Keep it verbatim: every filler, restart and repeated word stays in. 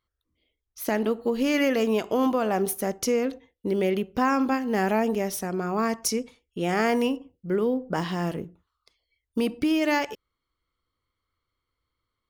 Sanduku hili lenye umbo la mstatili nimelipamba na rangi ya samawati, yaani bluu bahari. Mipira